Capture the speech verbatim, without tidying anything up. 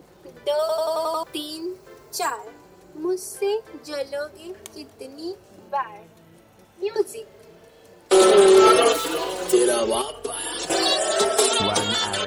दो तीन चार, मुझसे जलोगे कितनी बार। म्यूजिक तेरा बाप।